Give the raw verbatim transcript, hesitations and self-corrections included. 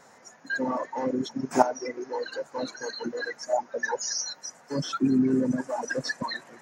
The original BlackBerry was the first popular example of push email in a wireless context.